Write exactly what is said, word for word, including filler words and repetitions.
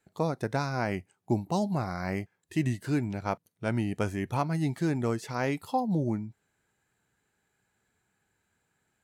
ก็จะได้กลุ่มเป้าหมายที่ดีขึ้นนะครับและมีประสิทธิภาพมากยิ่งขึ้นโดยใช้ข้อมูล